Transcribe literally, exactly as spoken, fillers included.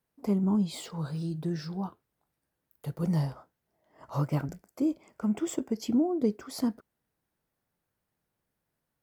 tellement il sourit de joie, de bonheur. Regardez comme tout ce petit monde est tout simple.